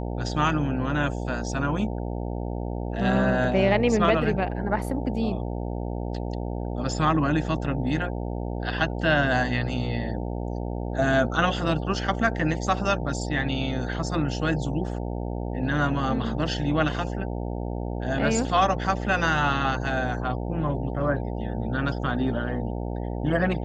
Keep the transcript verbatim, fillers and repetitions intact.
بسمع له من وانا في ثانوي. اه ده آه بيغني من بسمع له بدري أغاني. بقى، انا بحسبه جديد. اه بسمع له بقالي فترة كبيرة حتى. يعني آه انا ما حضرتلوش حفلة، كان نفسي احضر بس يعني حصل شوية ظروف ان انا ما ما امم احضرش ليه ولا حفلة. آه بس ايوه. في اقرب حفلة انا ه- هكون متواجد، يعني ان انا اسمع ليه الاغاني. ليه اغاني